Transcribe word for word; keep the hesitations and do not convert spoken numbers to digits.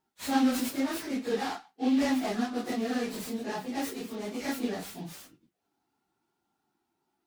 Són dos sistemes d'escriptura, un gran terme pot tenir realitzacions gràfiques i fonètiques diverses.